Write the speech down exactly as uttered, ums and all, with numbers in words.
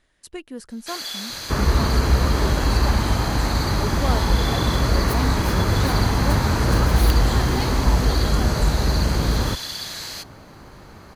Conspicuous consumption.